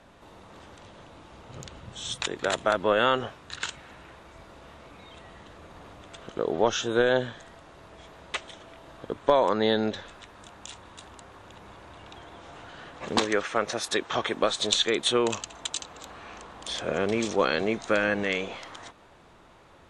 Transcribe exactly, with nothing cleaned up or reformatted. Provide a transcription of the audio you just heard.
Stick that bad boy on. A little washer there. A bolt on the end. And with your fantastic pocket busting skate tool. Turny, whirny, burny.